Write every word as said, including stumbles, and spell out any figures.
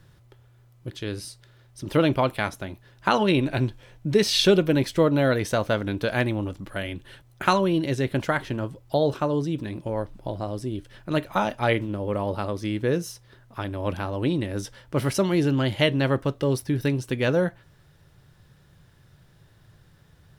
which is some thrilling podcasting. Halloween, and this should have been extraordinarily self-evident to anyone with a brain. Halloween is a contraction of All Hallows Evening, or All Hallows Eve. And like, I, I know what All Hallows Eve is. I know what Halloween is. But for some reason, my head never put those two things together.